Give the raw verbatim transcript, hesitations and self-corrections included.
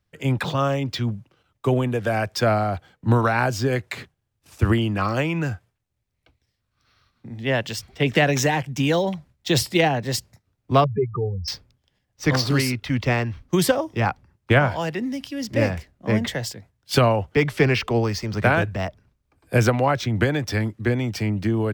inclined to go into that uh, Mrazek three nine. Yeah, just take that exact deal. Just, yeah, just. Love big goalies. six three, two ten. Husso? Yeah. Yeah. Oh, I didn't think he was big. Yeah, oh, big. Interesting. So big Finnish goalie seems like that, a good bet. As I'm watching Binnington, Binnington do a